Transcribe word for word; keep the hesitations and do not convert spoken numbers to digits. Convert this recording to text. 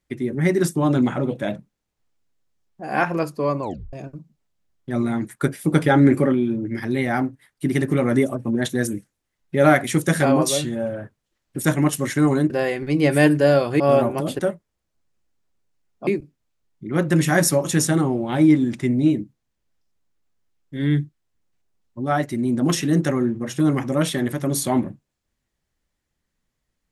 كتير. ما هي دي الاسطوانه المحروقه بتاعتي. احلى اسطوانه يعني. يلا يا عم، فكك فكك يا عم من الكره المحليه يا عم، كده كده كلها رديئه اصلا ملهاش لازمه. ايه رايك؟ شفت اخر اه ماتش والله. آه، شفت اخر ماتش برشلونه والانتر ده يمين يامال ده رهيب، اه دوري الماتش ده ابطال؟ رهيب. الواد ده مش عارف سبعتاشر سنه وعيل تنين. امم والله عيل تنين. ده ماتش الانتر والبرشلونه اللي ما حضرهاش يعني فات نص عمره.